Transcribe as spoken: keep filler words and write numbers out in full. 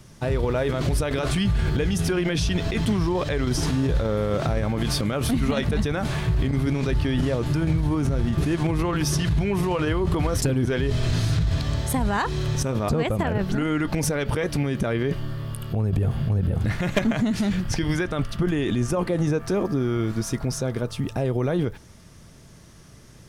Aérolive, un concert gratuit. La Mystery Machine est toujours, elle aussi, euh, à Hermonville-sur-Mer. Je suis toujours avec Tatiana et nous venons d'accueillir deux nouveaux invités. Bonjour Lucie, bonjour Léo, comment est-ce que vous allez ? Ça va ? Ça va, ouais, ça va bien. Le, le concert est prêt, tout le monde est arrivé ? On est bien, on est bien. Est-ce que vous êtes un petit peu les, les organisateurs de, de ces concerts gratuits Aérolive ?